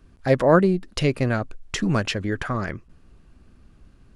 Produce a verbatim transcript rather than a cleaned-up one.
I've already taken up too much of your time.